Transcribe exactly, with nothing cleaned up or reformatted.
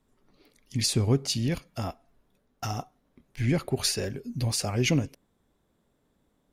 Il se retire à à Buire-Courcelles dans sa région natale.